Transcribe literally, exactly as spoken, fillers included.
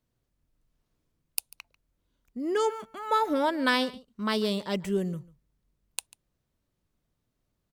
Num mmɔ ho nan ma yɛn aduro no.